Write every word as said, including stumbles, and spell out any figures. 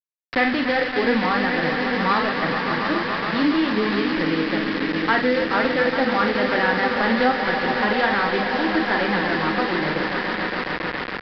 சண்டிகர் ஒரு மாநகரம், மாவட்டம் மற்றும் இந்திய யூனியன் பிரதேசம். அது அடுத்தடுத்த மாநிலங்களான பஞ்சாப் மற்றும் ஹரியானாவின் கூட்டு தலைநகரமாக உள்ளது.